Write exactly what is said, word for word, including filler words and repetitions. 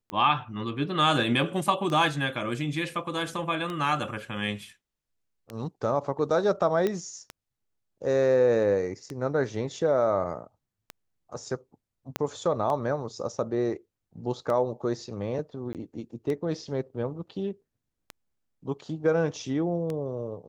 Ah, não duvido nada. E mesmo com faculdade, né, cara? Hoje em dia as faculdades estão valendo nada, praticamente. Então, a faculdade já tá mais é, ensinando a gente a, a ser um profissional mesmo, a saber buscar um conhecimento e, e- e ter conhecimento mesmo do que, do que garantir um,